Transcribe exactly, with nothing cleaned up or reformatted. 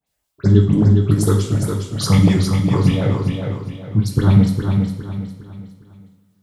Son Dios, son Dios, esperando, esperando, esperando, esperando, esperando.